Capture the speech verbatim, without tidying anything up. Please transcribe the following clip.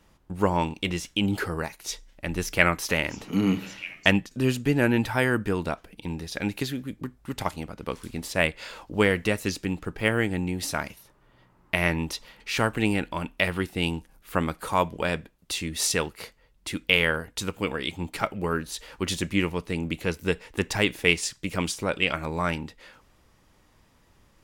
wrong. It is incorrect. And this cannot stand. Mm. And there's been an entire build-up in this. And because we, we, we're, we're talking about the book, we can say, where Death has been preparing a new scythe and sharpening it on everything from a cobweb to silk to air, to the point where you can cut words, which is a beautiful thing because the, the typeface becomes slightly unaligned.